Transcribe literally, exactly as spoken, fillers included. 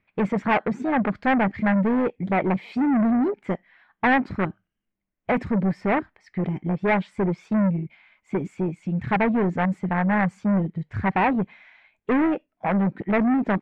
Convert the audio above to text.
Et ce sera aussi important d'appréhender la, la fine limite entre être bosseur, parce que la, la Vierge, c'est le signe du... C'est, c'est, c'est une travailleuse, hein, c'est vraiment un signe de travail. Et donc la limite entre